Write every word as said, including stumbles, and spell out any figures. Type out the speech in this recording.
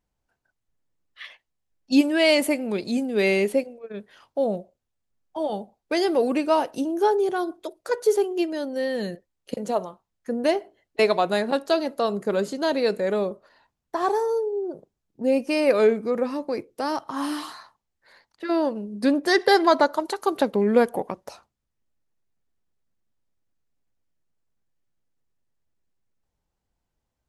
인외의 생물, 인외의 생물. 어, 어. 왜냐면 우리가 인간이랑 똑같이 생기면은 괜찮아. 근데 내가 만약에 설정했던 그런 시나리오대로 다른 외계의 얼굴을 하고 있다? 아, 좀 눈 뜰 때마다 깜짝깜짝 놀랄 것 같아.